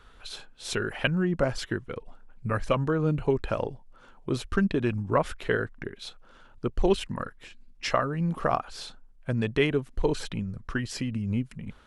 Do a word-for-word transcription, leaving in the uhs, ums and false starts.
Sir Henry Baskerville, Northumberland Hotel, was printed in rough characters, the postmark Charing Cross, and the date of posting the preceding evening.